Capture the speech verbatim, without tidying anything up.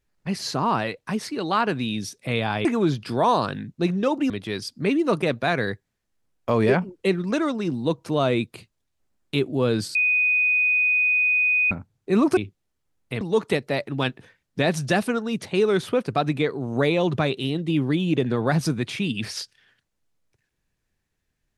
I saw it. I see a lot of these A I. I think it was drawn. Like, nobody images. Maybe they'll get better. Oh, yeah? It, it literally looked like it was... Huh. It looked like... It looked at that and went, that's definitely Taylor Swift about to get railed by Andy Reid and the rest of the Chiefs.